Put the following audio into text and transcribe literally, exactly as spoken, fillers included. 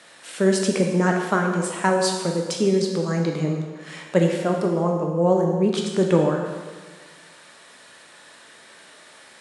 First he could not find his house, for the tears blinded him, but he felt along the wall and reached the door.